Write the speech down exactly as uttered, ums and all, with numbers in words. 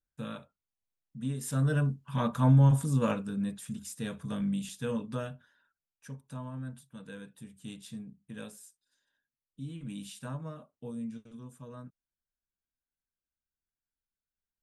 Da bir sanırım Hakan Muhafız vardı Netflix'te yapılan bir işte. O da çok tamamen tutmadı. Evet, Türkiye için biraz iyi bir işti ama oyunculuğu falan